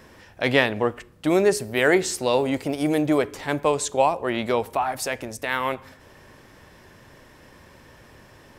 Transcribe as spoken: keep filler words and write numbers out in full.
Again, we're doing this very slow. You can even do a tempo squat where you go five seconds down,